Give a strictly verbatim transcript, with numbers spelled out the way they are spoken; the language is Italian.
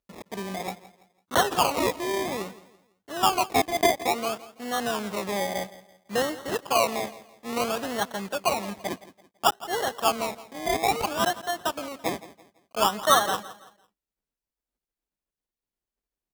esprimere. Mancare tu, non lo sapete come, ma non vedere, bensì come meno di una competenza, oppure come meno di una responsabilità, o ancora